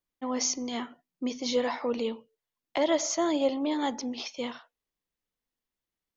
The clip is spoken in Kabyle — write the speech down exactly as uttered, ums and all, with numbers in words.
Nnan wass-nni mi tejreḥ ul-iw: ar ass-a yal mi ad d-mmektiɣ.